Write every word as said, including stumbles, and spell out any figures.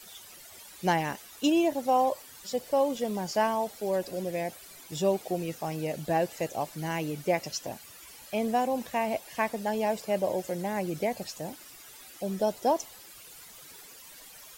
Nou ja, in ieder geval, ze kozen massaal voor het onderwerp zo kom je van je buikvet af na je dertigste. En waarom ga, ga ik het nou juist hebben over na je dertigste? Omdat dat